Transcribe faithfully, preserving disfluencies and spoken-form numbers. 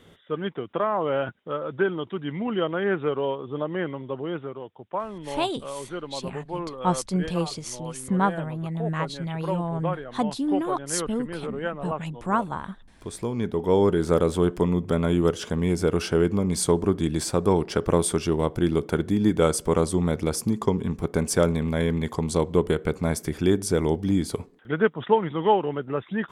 strnitev trave, delno tudi mulja na jezero z namenom, da bo jezero kopalno, oziroma da bo bolj ostentatiously smothering an imaginary yawn. Had you not spoken about my brother? Poslovni dogovori za razvoj ponudbe na Ivarskem jezeru še vedno niso obrodili sadov, čeprav so že v aprilu trdili, da je sporazum med lastnikom in potencialnim najemnikom za obdobje petnajstih let zelo blizu. Glede poslovnih dogovorov med lastnikom